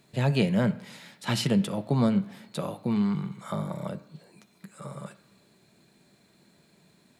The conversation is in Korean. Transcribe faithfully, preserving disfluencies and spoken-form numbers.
하기에는 사실은 조금은 조금 어, 어,